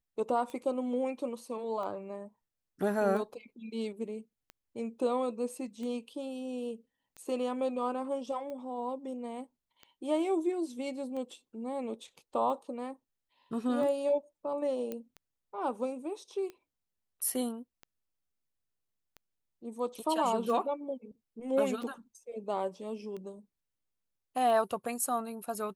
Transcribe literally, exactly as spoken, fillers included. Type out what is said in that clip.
Eu tava ficando muito no celular, né? No meu Aham. tempo livre. Então eu decidi que seria melhor arranjar um hobby, né? E aí eu vi os vídeos no, Ti- né, no TikTok, né? E Uhum. aí eu falei, ah, vou investir. Sim. E vou te E te falar, ajudou? ajuda muito, muito Ajuda? com a ansiedade, ajuda. É, eu tô pensando em fazer